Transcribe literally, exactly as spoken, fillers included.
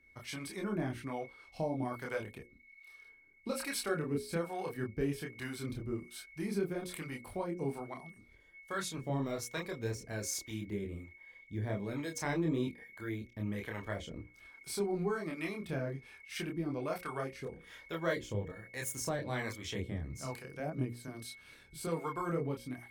Productions International hallmark of etiquette. Let's get started with several of your basic do's and taboos. These events can be quite overwhelming. First and foremost, think of this as speed dating. You have limited time to meet, greet, and make an impression. So when wearing a name tag, should it be on the left or right shoulder? The right shoulder. It's the sight line as we shake hands. Okay, that makes sense. So, Roberta, what's next?